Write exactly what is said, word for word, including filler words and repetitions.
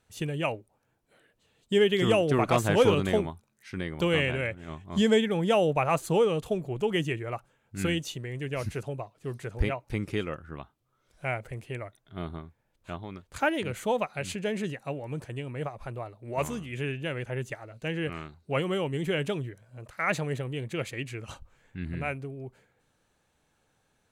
新的药物，因为这个药物把他所有的痛、就是、吗是那个吗？对对、嗯，因为这种药物把他所有的痛苦都给解决了，嗯、所以起名就叫止痛宝，就是止痛药 ，painkiller 是吧？哎 ，painkiller， 嗯哼。然后呢？他这个说法是真是假，嗯、我们肯定没法判断了。我自己是认为他是假的，嗯、但是我又没有明确的证据。他生没生病，这谁知道？嗯、那都